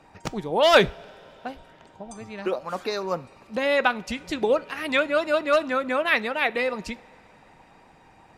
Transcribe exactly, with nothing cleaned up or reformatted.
Ui dồi ôi. Đấy, có một cái gì này. Lượng mà nó kêu luôn. D bằng chín trừ bốn. À nhớ nhớ nhớ nhớ nhớ nhớ này, nhớ này, D bằng chín.